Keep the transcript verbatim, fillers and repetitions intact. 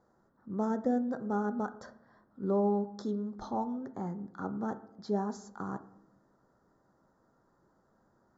Mardan Mamat, Low Kim Pong and Ahmad Jais are